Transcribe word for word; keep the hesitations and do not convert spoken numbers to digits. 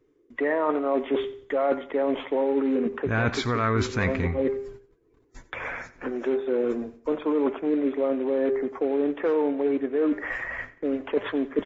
down, and I'll just dodge down slowly and pick That's up what I was thinking. And there's a bunch of little communities along the way I can pull into and wait it out and catch some good